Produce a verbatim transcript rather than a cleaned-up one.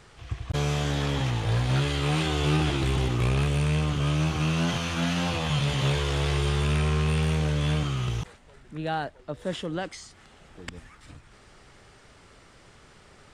We got official Lex.